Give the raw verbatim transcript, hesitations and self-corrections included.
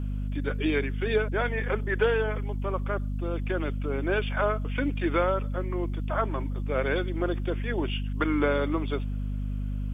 ابتدائية ريفية. يعني البداية المنطلقات كانت ناجحة في انتظار أنه تتعمم الظاهرة هذه، ما نكتفيوش باللمسة